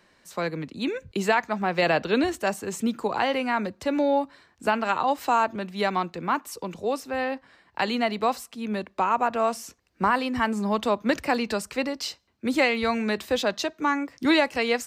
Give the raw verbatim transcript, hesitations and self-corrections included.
Folge mit ihm. Ich sag nochmal, wer da drin ist. Das ist Nico Aldinger mit Timo, Sandra Auffahrt mit Viamont de Matz und Roswell, Alina Dibowski mit Barbados, Marlin Hansen-Hotop mit Kalitos Quidditch, Michael Jung mit Fischer Chipmunk, Julia Krajewski